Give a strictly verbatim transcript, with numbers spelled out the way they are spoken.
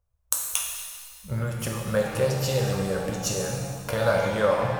Nucu med ki acel i wi abicel kelo aryo.